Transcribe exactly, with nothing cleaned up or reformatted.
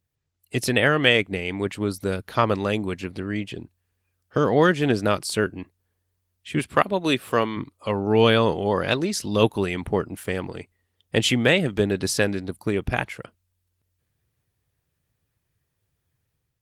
It's an Aramaic name, which was the common language of the region. Her origin is not certain. She was probably from a royal or at least locally important family, and she may have been a descendant of Cleopatra.